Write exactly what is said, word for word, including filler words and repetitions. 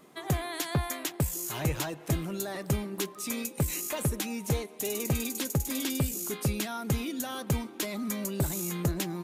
हाय हाय तेनू लै दूं गुच्ची कसगी जे तेरी जुत्ती कुचियां दी ला दूं तेनू लाइन।